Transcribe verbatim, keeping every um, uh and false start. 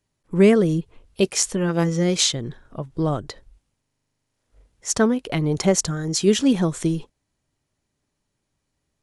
rarely extravasation of blood. Stomach and intestines usually healthy,